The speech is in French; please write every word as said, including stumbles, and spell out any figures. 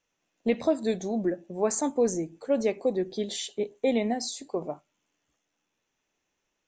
L'épreuve de double voit s'imposer Claudia Kohde-Kilsch et Helena Suková.